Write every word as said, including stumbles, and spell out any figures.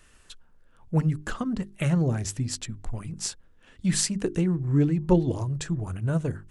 When you come to analyze these two points, you see that they really belong to one another.